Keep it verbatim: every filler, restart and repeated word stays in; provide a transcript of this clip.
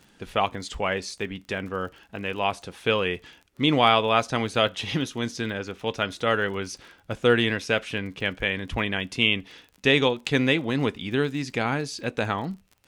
the Falcons twice. They beat Denver, and they lost to Philly. Meanwhile, the last time we saw Jameis Winston as a full-time starter, it was a thirty interception campaign in twenty nineteen. Daigle, can they win with either of these guys at the helm?